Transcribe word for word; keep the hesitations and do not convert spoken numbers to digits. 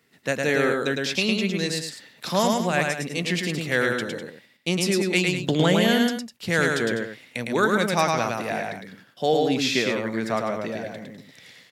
that they're they're changing this complex and interesting character into a bland character, and we're going to talk about the acting. Holy shit, we're going to talk about the acting.